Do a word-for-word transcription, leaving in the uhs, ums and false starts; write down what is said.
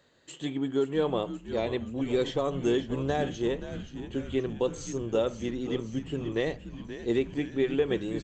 üstü gibi görünüyor ama yani bu yaşandığı günlerce Türkiye'nin batısında bir ilin bütününe elektrik verilemedi.